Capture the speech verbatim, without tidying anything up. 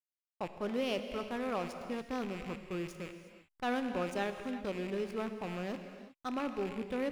সকলোৱে এক প্ৰকাৰৰ অস্থিৰতা অনুভৱ কৰিছে কাৰণ বজাৰখন তললৈ যোৱাৰ সময়ত আমাৰ বহুতৰে